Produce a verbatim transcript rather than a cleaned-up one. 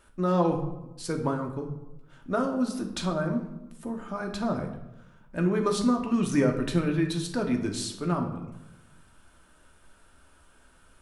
"Now," said my uncle, "now is the time for high tide, and we must not lose the opportunity to study this phenomenon."